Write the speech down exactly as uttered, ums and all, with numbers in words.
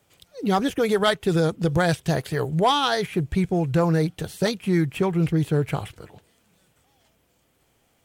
You know, I'm just going to get right to the, the brass tacks here. Why should people donate to Saint Jude Children's Research Hospital?